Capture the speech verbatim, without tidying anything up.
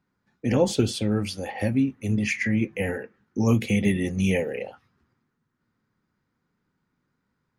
It also serves the heavy industry located in the area.